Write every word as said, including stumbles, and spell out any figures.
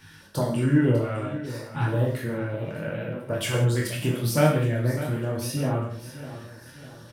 tendu, heu, avec, heu, bah, tu vas nous expliquer tout ça, mais avec, heu, là aussi un